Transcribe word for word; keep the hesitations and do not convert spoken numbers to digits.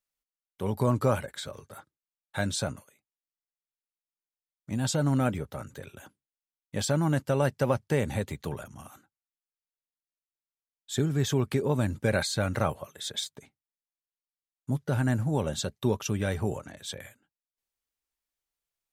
Tulkoon kahdeksalta, hän sanoi. Minä sanon adjutantille ja sanon, että laittavat teen heti tulemaan. Sylvi sulki oven perässään rauhallisesti, mutta hänen huolensa tuoksu jäi huoneeseen.